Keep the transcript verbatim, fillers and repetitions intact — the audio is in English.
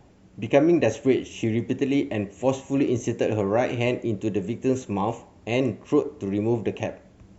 Becoming desperate, she repeatedly and forcefully inserted her right hand into the victim's mouth and throat to remove the cap.